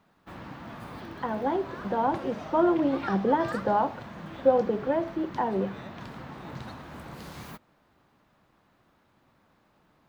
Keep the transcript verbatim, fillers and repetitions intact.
A white dog is following a black dog through the grassy area.